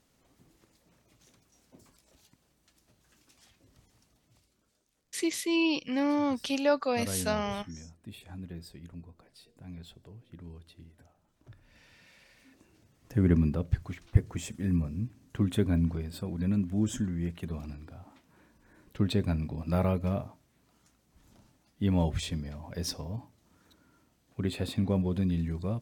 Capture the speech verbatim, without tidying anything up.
Sí, sí, no, qué loco 나라의 eso. 나라시며 뜻이 하늘에서 이룬 것 같이 땅에서도 이루어지이다. 대වි의 문답 백구십일 문. 둘째 간구에서 우리는 무엇을 위해 기도하는가? 둘째 간구, 나라가 임하옵시며 에서 우리 자신과 모든 인류가